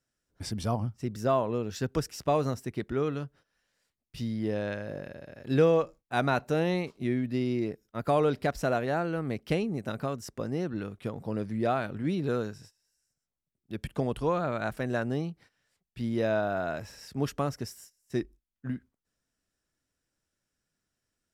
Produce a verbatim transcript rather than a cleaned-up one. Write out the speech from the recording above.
C'est bizarre, hein? C'est bizarre, là. Je sais pas ce qui se passe dans cette équipe-là, là. Puis euh, là, à matin, il y a eu des... Encore là, le cap salarial, là, mais Kane est encore disponible, là, qu'on, qu'on a vu hier. Lui, là, il n'y a plus de contrat à, à la fin de l'année. Puis euh, moi, je pense que c'est... Lui.